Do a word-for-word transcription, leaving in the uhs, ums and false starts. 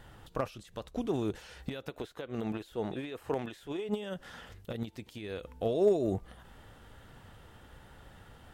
Спрашивают, типа, откуда вы? Я такой с каменным лицом. We are from Lithuania. Они такие, оу.